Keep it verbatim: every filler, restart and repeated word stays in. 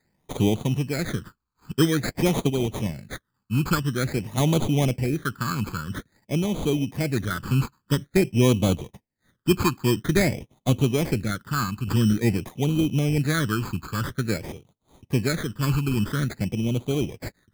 Cool from Progressive. It works just the way it sounds. You tell Progressive how much you want to pay for car insurance, and they'll show you coverage options that fit your budget. Get your quote today at Progressive dot com to join the over twenty-eight million drivers who trust Progressive. Progressive Casualty Insurance Company and Affiliates.